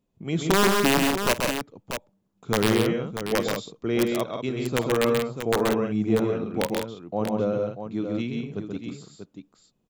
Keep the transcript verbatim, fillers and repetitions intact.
Missouri's pop career was played up in several foreign media reports on the guilty verdicts.